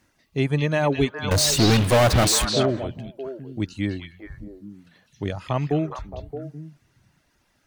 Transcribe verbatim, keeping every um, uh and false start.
Even in our weakness, you invite us forward with you. We are humbled